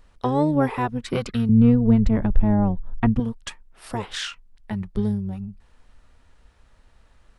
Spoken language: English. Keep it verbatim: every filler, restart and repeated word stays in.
All were habited in new winter apparel and looked fresh and blooming.